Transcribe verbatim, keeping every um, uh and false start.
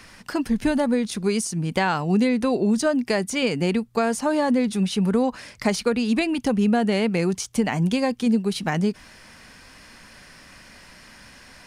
큰 불편함을 주고 있습니다. 오늘도 오전까지 내륙과 서해안을 중심으로 가시거리 이백 미터 미만의 매우 짙은 안개가 끼는 곳이 많을